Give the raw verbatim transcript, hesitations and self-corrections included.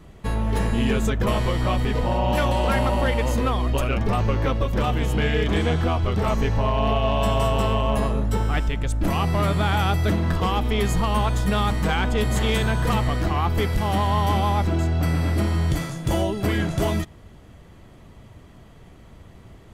Yes, a copper coffee pot. No, I'm afraid it's not. But a proper cup of coffee's made in a copper coffee pot. I think it's proper that the coffee's hot, not that it's in a copper coffee pot. All we want